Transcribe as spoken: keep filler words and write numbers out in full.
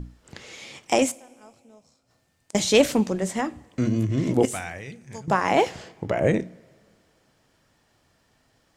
Er ist auch noch der Chef vom Bundesheer. Mhm, wobei, ist, wobei. Wobei.